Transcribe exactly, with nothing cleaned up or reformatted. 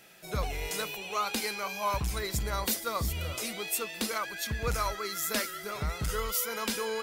Left a rock in a hard place, now I'm stuck. Even took you out, but you would always act up. Girl said I'm doing